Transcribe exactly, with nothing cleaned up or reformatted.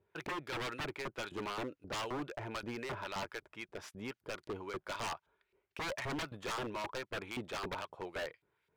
کے گورنر کے ترجمان داؤد احمدی نے ہلاکت کی تصدیق کرتے ہوئے کہا کہ احمد جان موقع پر ہی جاں بحق ہو گئے۔